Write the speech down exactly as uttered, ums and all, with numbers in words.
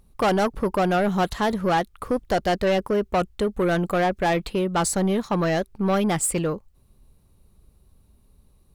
কনক ফুকনৰ হঠাৎ হোৱাত খুব ততাতৈয়াকৈ পদটো পূৰণ কৰা প্ৰাৰ্থীৰ বাছনিৰ সময়ত মই নাছিলোঁ